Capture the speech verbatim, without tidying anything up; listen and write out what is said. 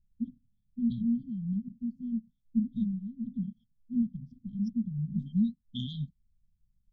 Nhưng mà anh nói là nếu mà không xem, nếu ai nói nói cho đã thật, nhưng mà cảm xúc của em nó không còn nữa.